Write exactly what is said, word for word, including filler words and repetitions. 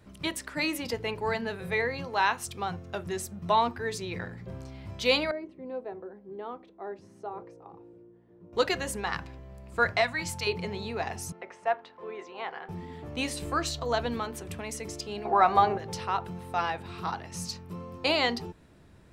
It's crazy to think we're in the very last month of this bonkers year. January through November knocked our socks off. Look at this map. For every state in the U S, except Louisiana, these first eleven months of twenty sixteen were among the top five hottest. And